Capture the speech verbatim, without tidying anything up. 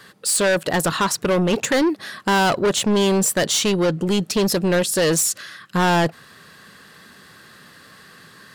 served as a hospital matron, uh, which means that she would lead teams of nurses uh,